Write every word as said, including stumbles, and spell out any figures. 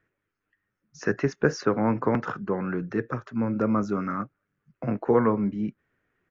Cette espèce se rencontre dans le département d'Amazonas en Colombie